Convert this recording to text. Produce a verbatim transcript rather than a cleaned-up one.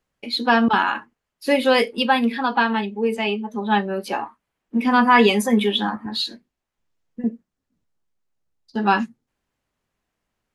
是斑马。所以说，一般你看到斑马，你不会在意它头上有没有角，你看到它的颜色你就知道它是，嗯，是吧？